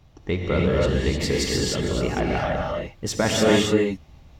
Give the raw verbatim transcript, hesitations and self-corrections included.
big brothers and big sisters of the Lehigh Valley, especially